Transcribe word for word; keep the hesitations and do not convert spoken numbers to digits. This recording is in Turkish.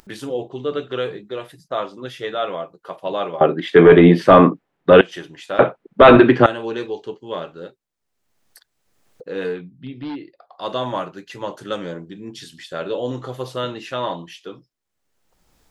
Bizim okulda da gra- grafiti tarzında şeyler vardı, kafalar vardı. İşte böyle insanları çizmişler. Ben de bir tane voleybol topu vardı. Ee, bir, bir adam vardı, kim hatırlamıyorum, birini çizmişlerdi. Onun kafasına nişan almıştım.